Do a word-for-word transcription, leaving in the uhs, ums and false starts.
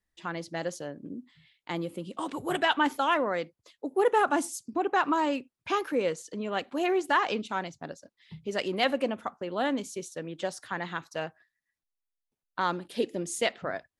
Chinese medicine and you're thinking, oh, but what about my thyroid? Or what about my, what about my pancreas? And you're like, where is that in Chinese medicine? He's like, you're never going to properly learn this system. You just kind of have to um, keep them separate.